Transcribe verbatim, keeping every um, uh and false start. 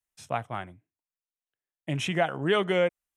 slacklining. And she got real good